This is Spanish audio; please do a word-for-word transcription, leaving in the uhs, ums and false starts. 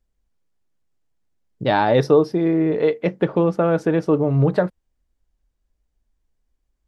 Ya, eso sí, e- este juego sabe hacer eso con mucha